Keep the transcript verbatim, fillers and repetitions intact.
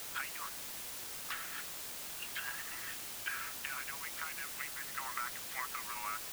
How you doing? Yeah, I know we kind of, we've been going back and forth over the last